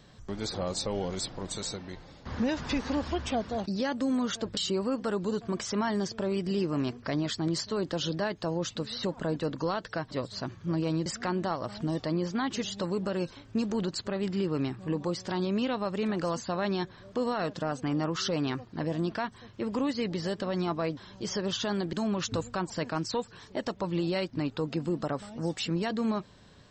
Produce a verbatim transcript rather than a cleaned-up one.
Я думаю, что все выборы будут максимально справедливыми. Конечно, не стоит ожидать того, что все пройдет гладко. Но я не без скандалов. Но это не значит, что выборы не будут справедливыми. В любой стране мира во время голосования бывают разные нарушения. Наверняка и в Грузии без этого не обойдется. И совершенно думаю, что в конце концов это повлияет на итоги выборов. В общем, я думаю...